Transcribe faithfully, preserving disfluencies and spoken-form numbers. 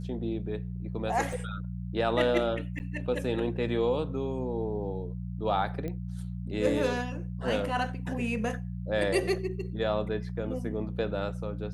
Justin Bieber e começa a chorar. E ela, tipo assim, no interior do, do Acre. E, uhum. Lá em Carapicuíba. É, e ela dedicando o segundo pedaço ao Justin